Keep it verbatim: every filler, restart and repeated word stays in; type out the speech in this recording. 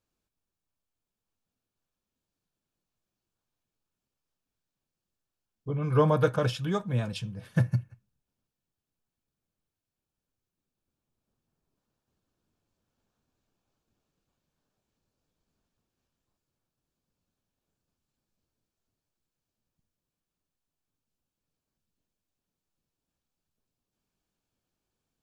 Bunun Roma'da karşılığı yok mu yani şimdi?